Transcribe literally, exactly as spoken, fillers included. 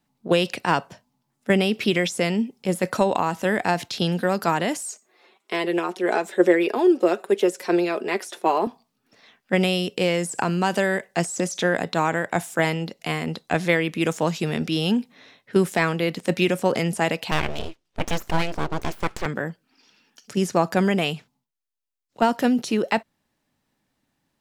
Wake Up. Renee Peterson is the co-author of Teen Girl Goddess and an author of her very own book, which is coming out next fall. Renee is a mother, a sister, a daughter, a friend, and a very beautiful human being who founded the Beautiful Inside Academy, which is going global this September. Please welcome Renee. Welcome to episode